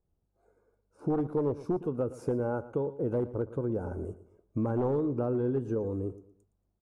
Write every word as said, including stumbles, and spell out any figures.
Fu riconosciuto dal Senato e dai pretoriani, ma non dalle legioni.